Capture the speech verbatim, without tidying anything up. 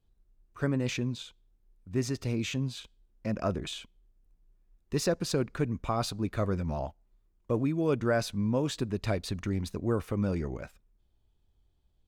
premonitions, visitations, and others. This episode couldn't possibly cover them all, but we will address most of the types of dreams that we're familiar with.